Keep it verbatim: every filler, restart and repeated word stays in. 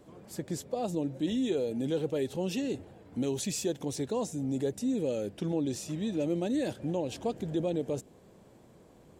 Ce qui se passe dans le pays euh, ne leur est pas étranger. Mais aussi s'il y a des conséquences négatives, euh, tout le monde les subit de la même manière. Non, je crois que le débat n'est pas...